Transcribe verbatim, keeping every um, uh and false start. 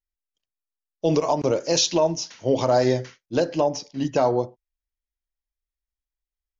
Onder andere Estland, Hongarije, Letland, Litouwen.